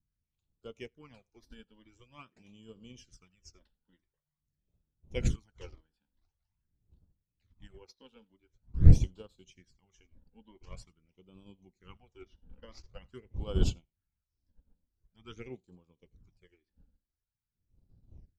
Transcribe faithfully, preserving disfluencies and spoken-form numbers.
Как я понял, после этого лизуна на нее меньше садится пыль. Так что заказывайте. И у вас тоже будет всегда все чисто. Очень удобно, особенно когда на ноутбуке работаешь, раз, протер клавиши. Ну даже руки можно так потереть.